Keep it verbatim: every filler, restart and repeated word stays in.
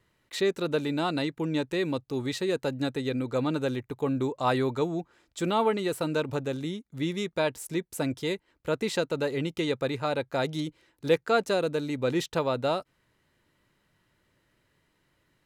ಕ್ಷೇತ್ರದಲ್ಲಿನ ನೈಪುಣ್ಯತೆ ಮತ್ತು ವಿಷಯ ತಜ್ಞತೆಯನ್ನು ಗಮನದಲ್ಲಿಟ್ಟುಕೊಂಡು ಆಯೋಗವು, ಚುನಾವಣೆಯ ಸಂದರ್ಭದಲ್ಲಿ ವಿವಿಪ್ಯಾಟ್ ಸ್ಲಿಪ್ ಸಂಖ್ಯೆ ಪ್ರತಿಶತದ ಎಣಿಕೆಯ ಪರಿಹಾರಕ್ಕಾಗಿ ಲೆಕ್ಕಾಚಾರದಲ್ಲಿ ಬಲಿಷ್ಠವಾದ